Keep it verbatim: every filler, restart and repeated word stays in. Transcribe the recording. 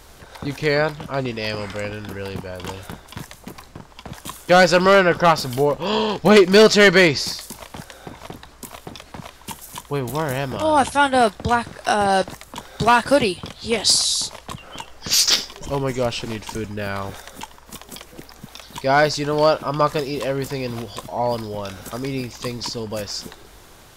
You can? I need ammo, Brandon, really badly. Guys, I'm running across the board. Oh, wait, military base! Wait, where am I? Oh, I found a black, uh, black hoodie. Yes. Oh my gosh, I need food now. Guys, you know what? I'm not gonna eat everything in all in one. I'm eating things so by